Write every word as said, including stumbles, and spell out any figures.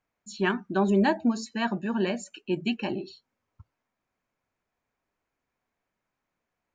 tient dans une atmosphère burlesque et décalée.